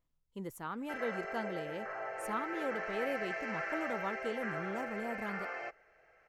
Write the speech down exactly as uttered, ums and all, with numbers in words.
இந்த சாமியார்கள் இருக்காங்களே, சாமியோட பெயரை வைத்து மக்களோட வாழ்க்கையில நல்லா விளையாடுறாங்க.